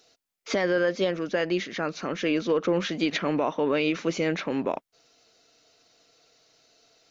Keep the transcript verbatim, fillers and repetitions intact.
现在的建筑在历史上曾是一座中世纪城堡和文艺复兴城堡。